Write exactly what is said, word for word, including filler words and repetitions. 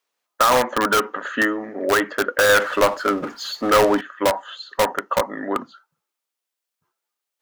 Down through the perfume-weighted air fluttered snowy fluffs of the cottonwoods.